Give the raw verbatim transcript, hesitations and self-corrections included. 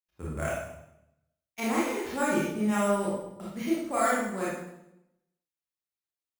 to the best. And I gotta tell you, you know, a big part of what